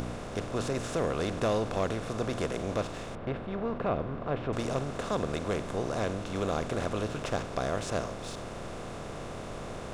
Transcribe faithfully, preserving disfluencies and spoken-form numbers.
It was a thoroughly dull party from the beginning, but if you will come, I shall be uncommonly grateful, and you and I can have a little chat by ourselves.